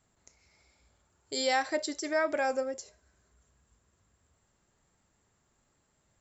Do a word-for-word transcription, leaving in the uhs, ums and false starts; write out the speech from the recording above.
я хочу тебя обрадовать